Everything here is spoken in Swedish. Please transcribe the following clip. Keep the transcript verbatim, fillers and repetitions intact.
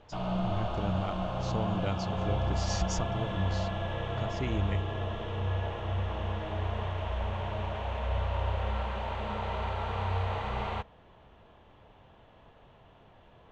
vad heter den här sonden som flög till Saturnus, Cassini.